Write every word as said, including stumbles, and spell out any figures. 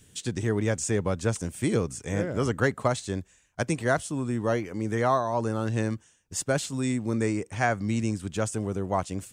Interested to hear what he had to say about Justin Fields. And yeah. that was a great question. I think you're absolutely right. I mean, they are all in on him, especially when they have meetings with Justin where they're watching